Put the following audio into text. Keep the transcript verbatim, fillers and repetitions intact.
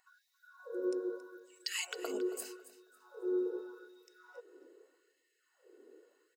Dein Kopf.